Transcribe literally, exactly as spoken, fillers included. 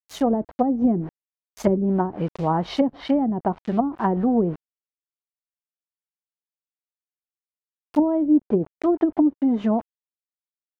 Sur la troisième, Salima et toi cherchez un appartement à louer. Pour éviter toute confusion,